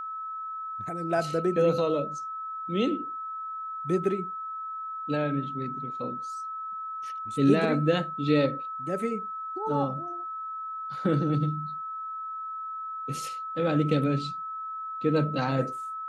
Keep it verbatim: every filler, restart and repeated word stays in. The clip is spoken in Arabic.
احنا بنلعب ده كده بدري. خلاص. مين؟ بدري. لا مش بدري خالص. مش اللاعب بدري. ده جافي. جافي. اه عيب عليك يا باشا. كده التعادل.